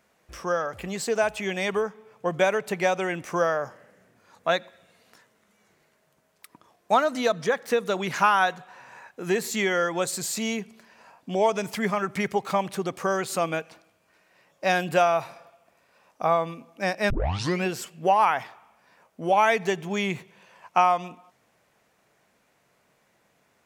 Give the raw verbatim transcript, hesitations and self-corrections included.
Prayer. Can you say that to your neighbor? We're better together in prayer. Like, one of the objectives that we had this year was to see more than three hundred people come to the prayer summit. And, uh, um, and, and the reason is why? Why did we... Um,